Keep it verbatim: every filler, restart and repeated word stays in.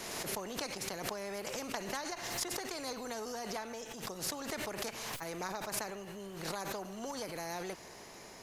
telefónica que usted la puede ver en pantalla. Si usted tiene alguna duda, llame y consulte, porque además va a pasar un rato muy agradable.